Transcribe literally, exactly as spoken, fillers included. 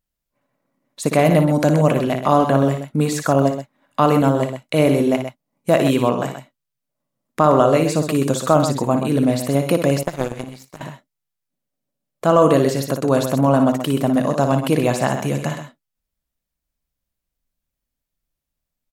Sekä ennen muuta nuorille Aldalle, Miskalle, Alinalle, Eelille ja Iivolle. Paulalle iso kiitos kansikuvan ilmeestä ja kepeistä höyhenistä. Taloudellisesta tuesta molemmat kiitämme Otavan kirjasäätiötä.